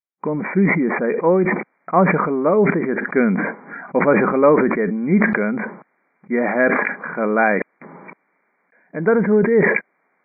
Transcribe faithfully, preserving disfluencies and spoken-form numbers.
Confucius zei ooit, als je gelooft dat je het kunt, of als je gelooft dat je het niet kunt, je hebt gelijk. En dat is hoe het is.